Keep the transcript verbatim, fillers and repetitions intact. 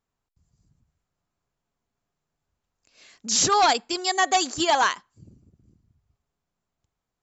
джой ты мне надоела